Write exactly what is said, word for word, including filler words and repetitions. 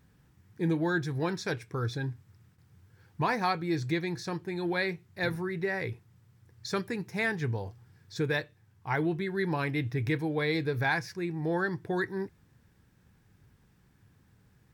In the words of one such person, "My hobby is giving something away every day, something tangible, so that I will be reminded to give away the vastly more important